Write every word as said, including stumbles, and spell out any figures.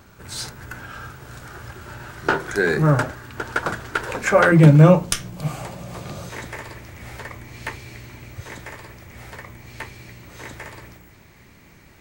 Okay. All right. Try her again now.